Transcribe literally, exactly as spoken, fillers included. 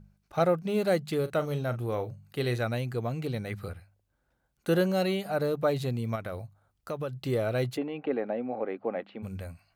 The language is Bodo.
भारतनि राज्यो तामिलनाडुआव गेलेजानाय गोबां गेलेनायफोर। दोरोङारि आरो बायजोनि मादाव काबाड्डिया राज्योनि गेलेनाय महरै गनायथि मोनदों।